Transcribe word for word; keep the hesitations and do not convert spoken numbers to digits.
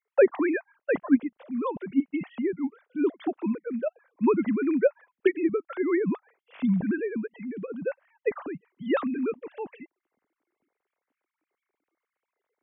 ꯑꯩꯈꯣꯏꯅ ꯑꯩꯈꯣꯏꯒꯤ ꯊꯣꯡꯅꯥꯎꯗꯒꯤ ꯑꯦꯁꯤ ꯑꯗꯨ ꯂꯧꯊꯣꯛꯄ ꯃꯇꯝꯗ ꯃꯗꯨꯒꯤ ꯃꯅꯨꯡꯗ ꯄꯤꯛꯂꯤꯕ ꯈꯩꯔꯣꯏ ꯑꯃ ꯍꯤꯡꯗꯨꯅ ꯂꯩꯔꯝꯕ ꯊꯦꯡꯅꯕ ꯑꯗꯨꯗ ꯑꯩꯈꯣꯏ ꯌꯥꯝꯅ ꯉꯛꯄ ꯐꯥꯎꯈꯤ꯫